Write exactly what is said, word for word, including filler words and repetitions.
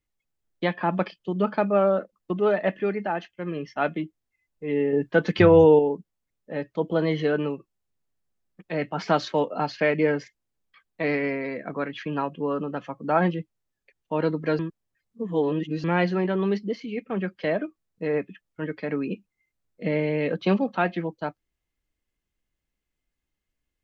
e acaba que tudo acaba, tudo é prioridade para mim, sabe? É, tanto que Uhum. eu estou planejando é, passar as, fo- as férias é, agora de final do ano da faculdade, fora do Brasil. Eu vou, mas eu ainda não me decidi para onde eu quero, é, para onde eu quero ir. É, eu tinha vontade de voltar